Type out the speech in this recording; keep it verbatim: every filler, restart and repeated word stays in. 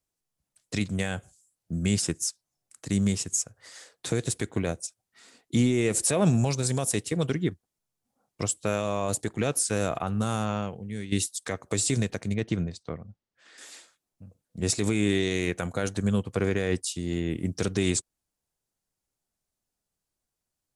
три дня, месяц, три месяца, то это спекуляция. И в целом можно заниматься и тем, и другим. Просто спекуляция, она, у нее есть как позитивные, так и негативные стороны. Если вы там каждую минуту проверяете интердей,